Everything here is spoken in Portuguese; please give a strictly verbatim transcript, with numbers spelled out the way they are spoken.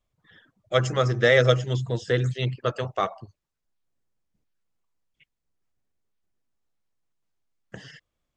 Ótimas ideias, ótimos conselhos. Vim aqui bater um papo.